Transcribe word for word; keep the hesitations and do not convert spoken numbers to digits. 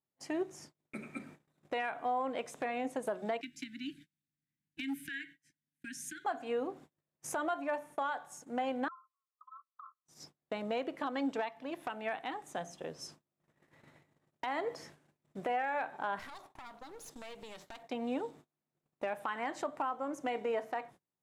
attitudes, their own experiences of negativity. In fact, for some of you, some of your thoughts may not. They may be coming directly from your ancestors. And their uh, health problems may be affecting you. Their financial problems may be affecting